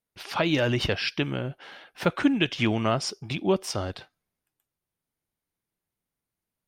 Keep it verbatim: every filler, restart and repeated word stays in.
feierlicher Stimme verkündet Jonas die Uhrzeit.